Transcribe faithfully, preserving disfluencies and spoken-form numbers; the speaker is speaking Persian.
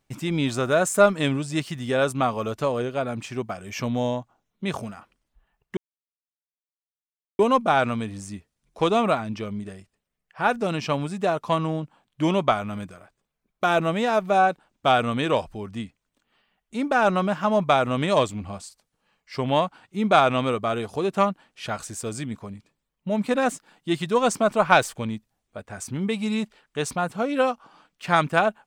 مهدی میرزاده هستم. امروز یکی دیگر از مقالات آقای قلمچی رو برای شما میخونم. دو نوع برنامه ریزی کدام را انجام میدهید؟ هر دانش آموزی در کانون دو نوع برنامه دارد. برنامه اول برنامه راهبردی. این برنامه همان برنامه آزمون هاست. شما این برنامه را برای خودتان شخصی سازی می کنید. ممکن است یکی دو قسمت را حذف کنید و تصمیم بگیرید قسمت هایی را کمتر